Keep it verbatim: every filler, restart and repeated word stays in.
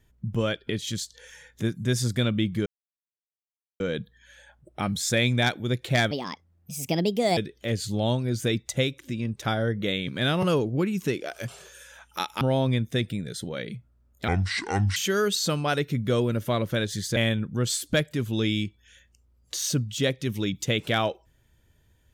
but it's just th- this is gonna be good. Good. I'm saying that with a caveat. This is gonna be good as long as they take the entire game. And I don't know. What do you think? I, I'm wrong in thinking this way. I'm, sh- I'm sure somebody could go into Final Fantasy seven and respectively, subjectively take out